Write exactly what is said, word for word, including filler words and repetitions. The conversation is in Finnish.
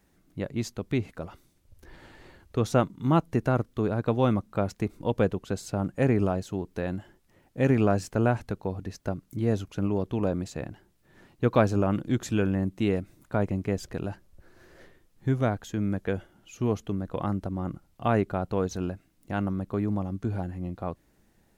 ja Isto Pihkala. Tuossa Matti tarttui aika voimakkaasti opetuksessaan erilaisuuteen, erilaisista lähtökohdista Jeesuksen luo tulemiseen. Jokaisella on yksilöllinen tie kaiken keskellä. Hyväksymmekö, suostummeko antamaan aikaa toiselle ja annammeko Jumalan pyhän hengen kautta?